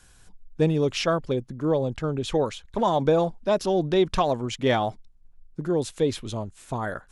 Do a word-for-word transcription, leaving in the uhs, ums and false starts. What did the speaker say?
Then he looked sharply at the girl and turned his horse. "Come on, Bill. That's old Dave Tolliver's gal." The girl's face was on fire.